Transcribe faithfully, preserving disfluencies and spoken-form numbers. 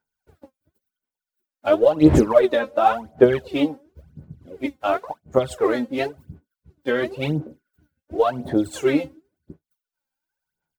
I want you to write that down. thirteen, uh, First Corinthians thirteen, one to three.